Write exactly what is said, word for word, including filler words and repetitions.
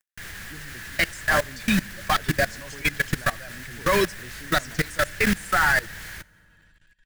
X L T, the body that's no stranger to South African roads, plus it takes us inside